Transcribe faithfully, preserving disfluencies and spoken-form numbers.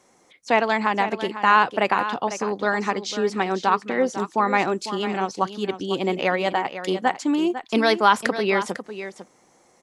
So I had to learn how to navigate that, but I got to also learn how to choose my own doctors and form my own team, and I was lucky to be in an area that gave that to me. And really the last couple of years have